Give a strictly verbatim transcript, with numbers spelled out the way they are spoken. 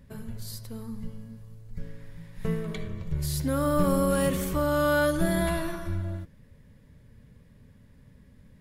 Snow had fallen.